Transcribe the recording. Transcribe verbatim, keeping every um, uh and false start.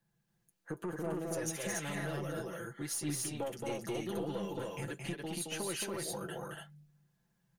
Her performance as Hannah Miller received both a Golden Globe and a People's Choice Award.